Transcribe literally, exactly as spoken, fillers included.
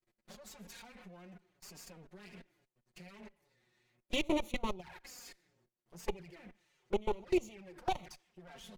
Also type one system brain, okay? Even if you relax, let's say it again. When you're lazy and neglect your rational